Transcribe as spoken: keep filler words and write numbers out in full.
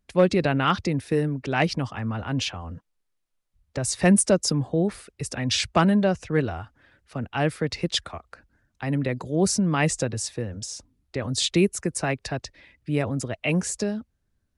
wollt ihr danach den Film gleich noch einmal anschauen. Das Fenster zum Hof ist ein spannender Thriller von Alfred Hitchcock, einem der großen Meister des Films, der uns stets gezeigt hat, wie er unsere Ängste